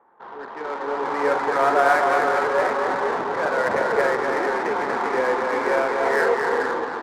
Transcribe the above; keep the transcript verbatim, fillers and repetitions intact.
We're doing a little V up here on action today. Got our head guy taking the V I P out here.